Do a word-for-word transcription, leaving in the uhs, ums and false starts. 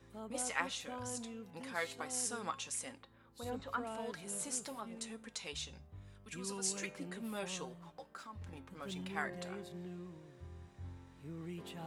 Mister Ashurst, encouraged by so much assent, went on to unfold his system of interpretation, which was of a strictly commercial or company-promoting character.